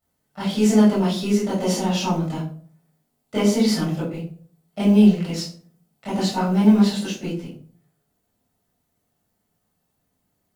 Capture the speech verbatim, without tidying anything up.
Αρχίζει να τεμαχίζει τα τέσσερα σώματα. Τέσσερις άνθρωποι, ενήλικες, κατασφαγμένοι μέσα στο σπίτι.